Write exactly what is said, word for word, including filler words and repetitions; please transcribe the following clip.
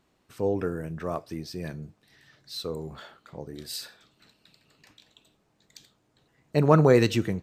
folder and drop these in. So call these. And one way that you can